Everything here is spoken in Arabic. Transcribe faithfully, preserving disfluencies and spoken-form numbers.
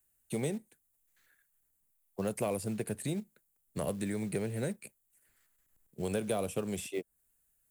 يومين، ونطلع على سانت كاترين، نقضي اليوم الجميل هناك، ونرجع على شرم الشيخ.